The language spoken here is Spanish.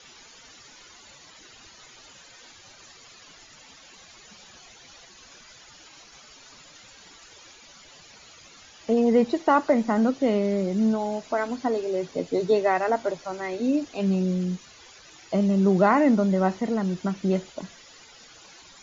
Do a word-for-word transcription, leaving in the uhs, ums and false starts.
Eh, de hecho, estaba pensando que no fuéramos a la iglesia, que llegara la persona ahí en el, en el lugar en donde va a ser la misma fiesta.